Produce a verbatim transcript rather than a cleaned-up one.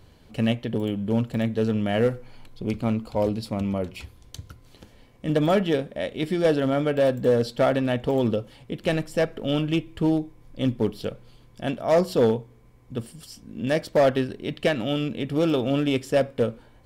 connect it or we don't connect, doesn't matter. So we can call this one merge. In the merger, if you guys remember that the start and I told uh, it can accept only two inputs, uh, and also the f next part is it can on it will only accept uh,